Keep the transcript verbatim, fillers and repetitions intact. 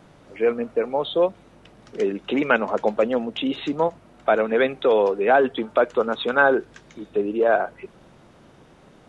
realmente hermoso. El clima nos acompañó muchísimo para un evento de alto impacto nacional y te diría